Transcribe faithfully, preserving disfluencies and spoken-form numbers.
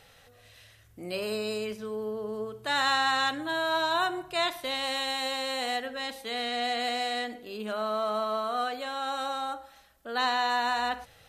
Nézutánam keservesen ihaja, lát